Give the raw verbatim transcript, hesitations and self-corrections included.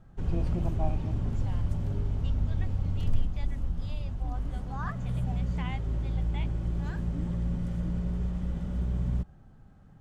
उसके कंपैरिजन अच्छा एक तो ना ये टीचर ये बहुत लोगों को अच्छे लगते हैं शायद मुझे लगता है हां